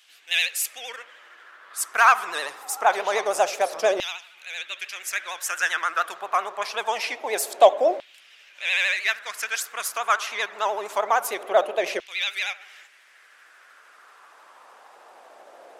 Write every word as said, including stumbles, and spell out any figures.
Spór sprawny w sprawie mojego zaświadczenia dotyczącego obsadzenia mandatu po panu pośle Wąsiku jest w toku. Ja tylko chcę też sprostować jedną informację, która tutaj się pojawia.